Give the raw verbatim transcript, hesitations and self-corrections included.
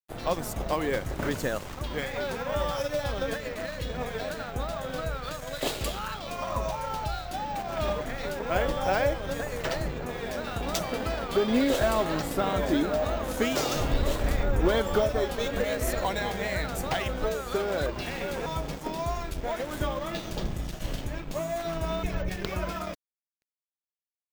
Oh, this, oh yeah. Retail. Hey, hey. The new album, Santi, feet. We've got a big mess on our hands. April third. Here we go, right?